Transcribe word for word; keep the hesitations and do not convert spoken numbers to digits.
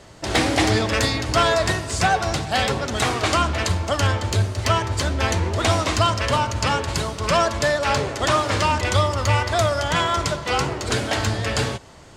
We'll be right in seventh heaven. We're gonna rock around the clock tonight. We're gonna rock, rock, rock till broad daylight. We're gonna rock, gonna rock around the clock tonight.